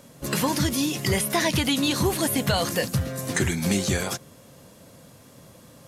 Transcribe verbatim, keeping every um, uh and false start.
Vendredi, la Star Academy rouvre ses portes. Que le meilleur